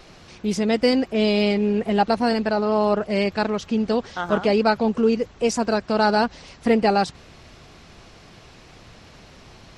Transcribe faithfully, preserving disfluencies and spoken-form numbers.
Y se meten en, en la plaza del emperador eh, Carlos quinto, Ajá. porque ahí va a concluir esa tractorada frente a las